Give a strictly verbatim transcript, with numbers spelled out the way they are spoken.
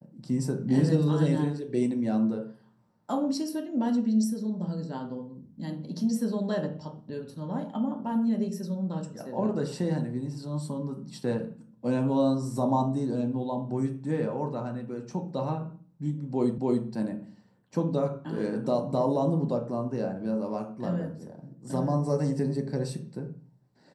İkinci se birinci Evet, sezonu zaten aynen. izleyince beynim yandı. Ama bir şey söyleyeyim mi? Bence birinci sezon daha güzeldi onun. Yani ikinci sezonda evet patlıyor bütün olay ama ben yine de ilk sezonunu daha çok Ya orada seviyorum. şey hani birinci sezonun sonunda işte önemli olan zaman değil önemli olan boyut diyor ya orada hani böyle çok daha büyük bir boyut boyut hani çok daha e, Aynen. da- dallandı budaklandı yani biraz abarttılar bence Evet. yani. Zaman Evet. zaten yeterince karışıktı.